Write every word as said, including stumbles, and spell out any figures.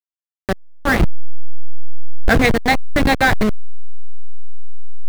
Okay, the next thing I got in